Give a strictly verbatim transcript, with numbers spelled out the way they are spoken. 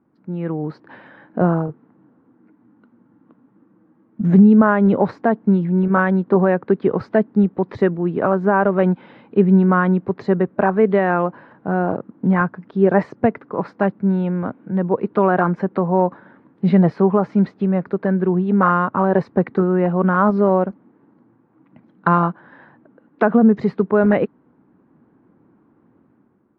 růst, vnímání ostatních, vnímání toho, jak to ti ostatní potřebují, ale zároveň i vnímání potřeby pravidel, nějaký respekt k ostatním, nebo i tolerance toho, že nesouhlasím s tím, jak to ten druhý má, ale respektuju jeho názor. A takhle my přistupujeme i